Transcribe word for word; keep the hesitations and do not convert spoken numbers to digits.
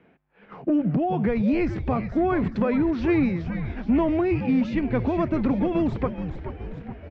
У Бога есть покой в твою жизнь, но мы ищем какого-то другого успокоения.